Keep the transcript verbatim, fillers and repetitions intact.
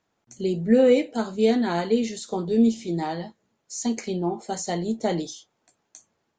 Les Bleuets parviennent à aller jusqu'en demi-finale, s'inclinant face à l'Italie.